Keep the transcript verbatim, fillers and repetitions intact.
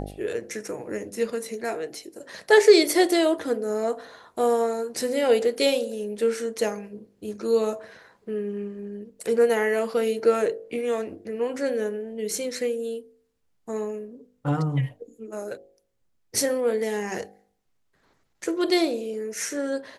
决这种人际和情感问题的。但是，一切皆有可能。嗯、曾经有一个电影，就是讲一个，嗯，一个男人和一个拥有人工智能女性声音，嗯，啊，呃，陷入了恋爱。这部电影是